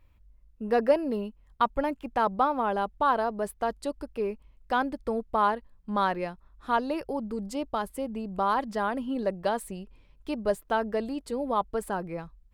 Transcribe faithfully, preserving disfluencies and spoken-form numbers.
ਗਗਨ ਨੇ ਆਪਣਾ ਕਿਤਾਬਾਂ ਵਾਲਾ ਭਾਰਾ ਬਸਤਾ ਚੁੱਕ ਕੇ ਕੰਧ ਤੋਂ ਪਾਰ ਮਾਰਿਆ ਹਾਲੇ ਉਹ ਦੂਜੇ ਪਾਸੇ ਦੀ ਬਾਹਰ ਜਾਣ ਹੀ ਲੱਗਾ ਸੀ ਕੀ ਬਸਤਾ ਗਲੀ ਚੋਂ ਵਾਪਸ ਆ ਗਿਆ.